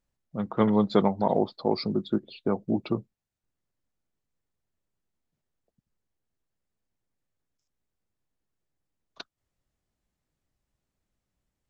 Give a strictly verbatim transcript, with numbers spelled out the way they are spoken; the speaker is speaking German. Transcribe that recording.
Dann können wir uns ja nochmal austauschen bezüglich der Route.